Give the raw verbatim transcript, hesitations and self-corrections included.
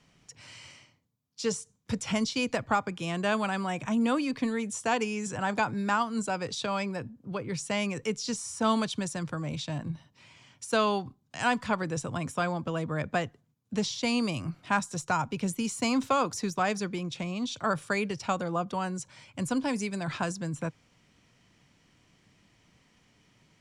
just potentiate that propaganda when I'm like, I know you can read studies and I've got mountains of it showing that what you're saying, it's just so much misinformation. So, and I've covered this at length, so I won't belabor it, but the shaming has to stop because these same folks whose lives are being changed are afraid to tell their loved ones and sometimes even their husbands that